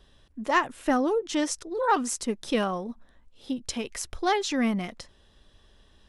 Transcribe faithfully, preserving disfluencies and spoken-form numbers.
That fellow just loves to kill. He takes pleasure in it.